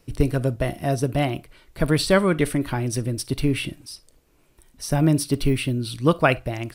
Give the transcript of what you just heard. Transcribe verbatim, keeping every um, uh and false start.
we think of a ba- as a bank, covers several different kinds of institutions. Some institutions look like banks,